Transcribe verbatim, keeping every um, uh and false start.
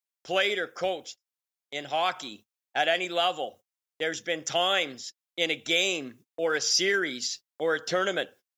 played or coached in hockey at any level, there's been times in a game or a series or a tournament